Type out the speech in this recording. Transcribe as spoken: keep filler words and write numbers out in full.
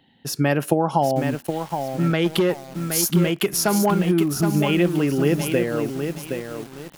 this metaphor home, this metaphor home, make it, make it, make it someone make who, it someone who natively who lives natively there, lives there,